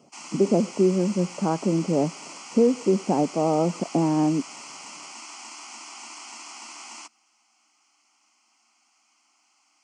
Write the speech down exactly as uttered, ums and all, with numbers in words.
because Jesus was talking to his disciples, and